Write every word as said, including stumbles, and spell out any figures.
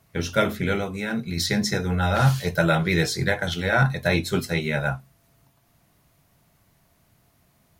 Euskal Filologian lizentziaduna da eta lanbidez irakaslea eta itzultzailea da.